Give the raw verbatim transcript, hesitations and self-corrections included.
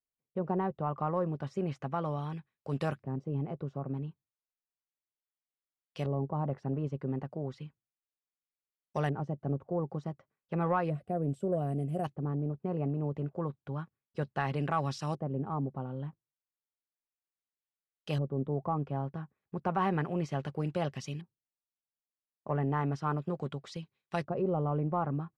jonka näyttö alkaa loimuta sinistä valoaan, kun törkkään siihen etusormeni. Kello on kahdeksan viisikymmentäkuusi. Olen asettanut kulkuset ja Mariah Careyn suloäänen herättämään minut neljän minuutin kuluttua, jotta ehdin rauhassa hotellin aamupalalle. Keho tuntuu kankealta, mutta vähemmän uniselta kuin pelkäsin. Olen näemmä saanut nukutuksi, vaikka illalla olin varma,